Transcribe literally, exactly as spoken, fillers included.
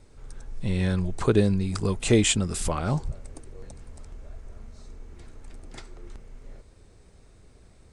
and we'll put in the location of the file.